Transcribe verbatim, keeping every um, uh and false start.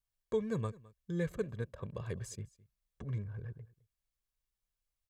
ꯄꯨꯝꯅꯃꯛ ꯂꯦꯞꯍꯟꯗꯨꯅ ꯊꯝꯕ ꯍꯥꯏꯕꯁꯤ ꯄꯨꯛꯅꯤꯡ ꯍꯟꯍꯜꯂꯤ꯫